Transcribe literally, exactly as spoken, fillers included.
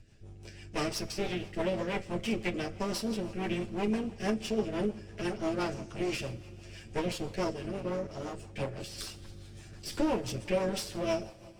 They have succeeded to liberate fourteen kidnapped persons, including women and children, and arrive at conclusion. They also killed a number of terrorists. Scores of terrorists were